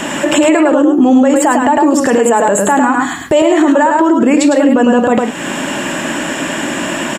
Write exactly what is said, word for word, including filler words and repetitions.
खेडवरून मुंबई सांताक्रूजकडे जात असताना पेण हमरापूर ब्रिजवरील बंद पडले